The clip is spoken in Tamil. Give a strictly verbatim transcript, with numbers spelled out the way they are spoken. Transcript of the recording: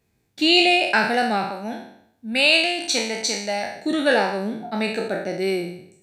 கீழே அகலமாகவும் மேலே செல்ல செல்ல குறுகலாகவும் அமைக்கப்பட்டது.